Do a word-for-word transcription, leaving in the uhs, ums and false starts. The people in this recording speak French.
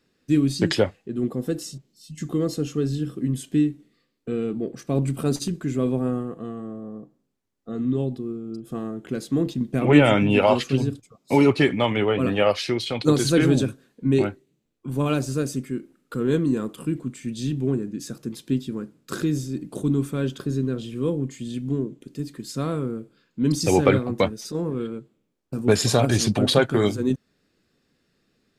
D C'est aussi. clair. Et donc, en fait, si, si tu commences à choisir une spé, euh, bon, je pars du principe que je vais avoir un, un, un ordre, euh, enfin, un classement qui me Oui, permet du coup une de bien hiérarchie. choisir, tu vois. Oui, ok. Non, mais ouais, une Voilà. hiérarchie aussi entre Non, tes c'est ça que spés je veux ou... dire. Ouais. Mais voilà, c'est ça, c'est que quand même, il y a un truc où tu dis, bon, il y a des, certaines spé qui vont être très é- chronophages, très énergivores, où tu dis, bon, peut-être que ça, euh, même si Ça vaut ça a pas le l'air coup, quoi. intéressant, euh, ça vaut, Bah, c'est ça. voilà, Et ça vaut c'est pas le pour coup ça de perdre que des années.